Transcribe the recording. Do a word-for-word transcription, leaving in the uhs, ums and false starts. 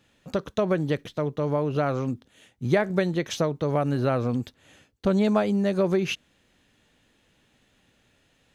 To kto będzie kształtował zarząd? Jak będzie kształtowany zarząd? To nie ma innego wyjścia.